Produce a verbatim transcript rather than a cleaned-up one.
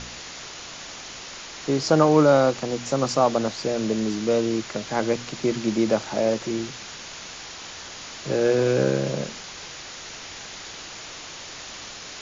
في سنة أولى كانت سنة صعبة نفسيا بالنسبة لي، كان في حاجات كتير جديدة في حياتي. آه،